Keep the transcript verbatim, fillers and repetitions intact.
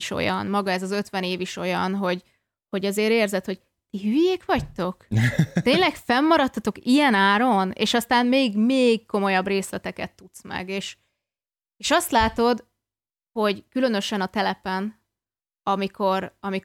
is olyan, maga ez az ötven év is olyan, hogy, hogy azért érzed, hogy ti hülyék vagytok? Tényleg fennmaradtatok ilyen áron? És aztán még, még komolyabb részleteket tudsz meg. És, és azt látod, hogy különösen a telepen, amikor, amikor